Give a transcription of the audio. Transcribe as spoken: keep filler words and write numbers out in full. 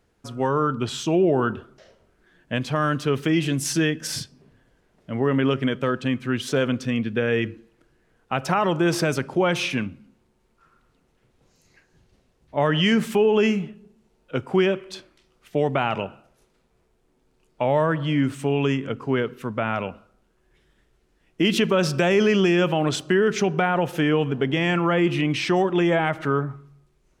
word, the sword, and turn to Ephesians six, and we're going to be looking at thirteen through seventeen today. I titled this as a question: Are you fully equipped for battle? Are you fully equipped for battle? Each of us daily live on a spiritual battlefield that began raging shortly after